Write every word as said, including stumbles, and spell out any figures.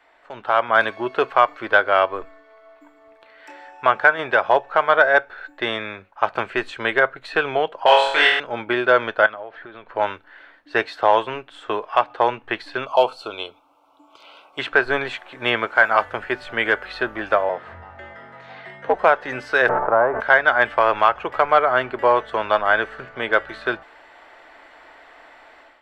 und haben eine gute Farbwiedergabe. Man kann in der Hauptkamera-App den achtundvierzig Megapixel Mode auswählen, um Bilder mit einer Auflösung von sechstausend zu achttausend Pixeln aufzunehmen. Ich persönlich nehme keine achtundvierzig Megapixel Bilder auf. Poco hat in C F drei keine einfache Makrokamera eingebaut, sondern eine fünf Megapixel